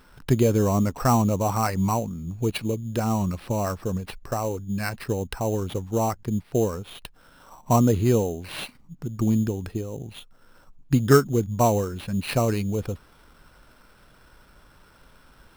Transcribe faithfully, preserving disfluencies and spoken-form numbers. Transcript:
together on the crown of a high mountain, which looked down afar from its proud natural towers of rock and forest, on the hills, the dwindled hills, begirt with bowers and shouting with a